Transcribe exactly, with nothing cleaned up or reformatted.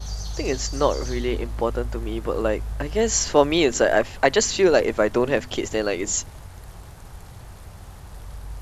I think it's not really important to me, but like I guess for me it's like I I just feel like if I don't have kids then like it's